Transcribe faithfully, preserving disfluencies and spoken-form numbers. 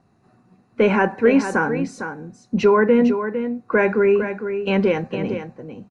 They had three, they had sons, three sons, Jordan, Jordan, Gregory, Gregory and Anthony. And Anthony.